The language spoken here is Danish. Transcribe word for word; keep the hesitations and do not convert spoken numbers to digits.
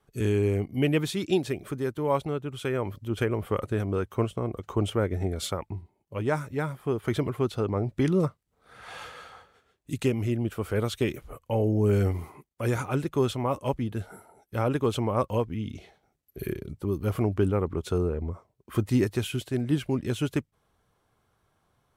Øh, men jeg vil sige en ting, for det var også noget af det, du sagde om, du talte om før, det her med, at kunstneren og kunstværket hænger sammen. Og jeg, jeg har fået, for eksempel fået taget mange billeder igennem hele mit forfatterskab, og, øh, og jeg har aldrig gået så meget op i det. Jeg har aldrig gået så meget op i, øh, du ved, hvad for nogle billeder, der blev taget af mig. Fordi at jeg synes, det er en lille smule, jeg synes, det